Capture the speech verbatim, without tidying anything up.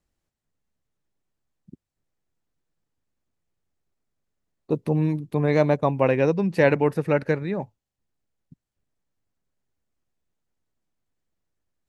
तो तुम तुम्हें क्या मैं कम पड़ गया था? तुम चैट बोर्ड से फ्लर्ट कर रही हो?